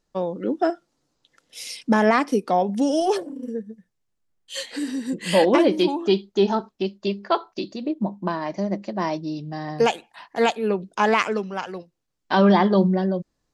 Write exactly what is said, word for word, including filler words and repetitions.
Ồ đúng ha. Ballad thì có Vũ. Vũ thì Anh chị Vũ. chị chị không chị chỉ có chị chỉ biết một bài thôi, là cái bài gì mà Lạnh lạnh lùng à lạ lùng lạ lùng. ừ lạ lùng lạ lùng